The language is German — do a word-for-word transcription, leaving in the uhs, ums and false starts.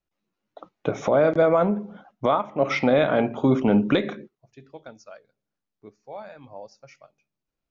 Der Feuerwehrmann warf noch schnell einen prüfenden Blick auf die Druckanzeige, bevor er im Haus verschwand.